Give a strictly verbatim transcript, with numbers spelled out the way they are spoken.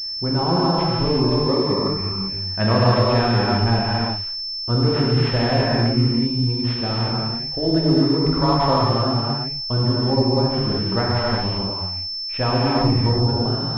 When all our people were broken, and all our families had, under the sad and evening sky, holding a ruined cross on high, under more woods with grass on high, shall we behold at last